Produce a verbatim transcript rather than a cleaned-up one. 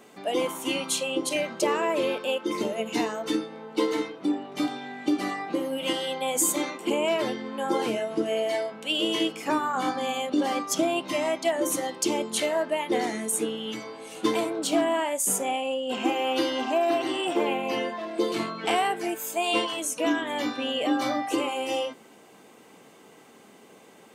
but if you change your diet, it could help. Moodiness and paranoia will be common, but take a dose of tetrabenazine and just say, hey, hey, hey, everything is gonna be okay.